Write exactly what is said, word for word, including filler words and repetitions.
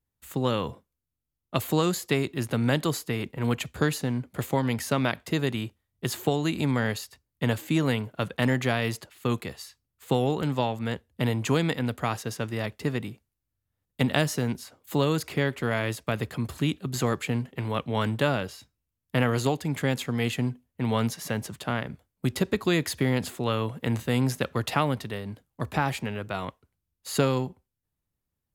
Flow. A flow state is the mental state in which a person performing some activity is fully immersed in a feeling of energized focus, full involvement, and enjoyment in the process of the activity. In essence, flow is characterized by the complete absorption in what one does, and a resulting transformation in one's sense of time. We typically experience flow in things that we're talented in or passionate about. So,